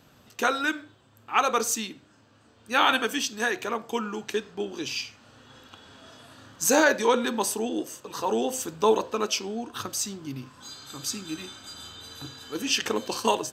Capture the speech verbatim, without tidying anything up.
اتكلم على برسيم، يعني مفيش نهاية، كلام كله كذب وغش. زائد يقول لي مصروف الخروف في الدورة الثلاث شهور خمسين جنيه. خمسين جنيه؟ مفيش الكلام ده خالص.